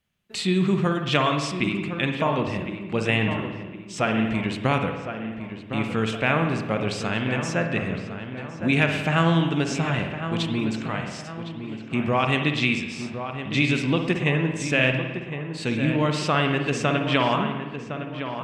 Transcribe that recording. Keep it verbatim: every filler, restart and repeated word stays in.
The two who heard John speak and followed him was Andrew, Simon Peter's brother. He first found his brother Simon and said to him, "We have found the Messiah," which means Christ. He brought him to Jesus. Jesus looked at him and said, "So you are Simon, the son of John?